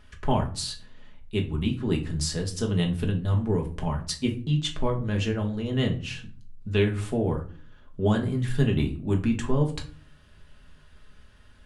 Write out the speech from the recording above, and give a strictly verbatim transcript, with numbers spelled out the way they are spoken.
parts. It would equally consist of an infinite number of parts if each part measured only an inch. Therefore, one infinity would be twelve times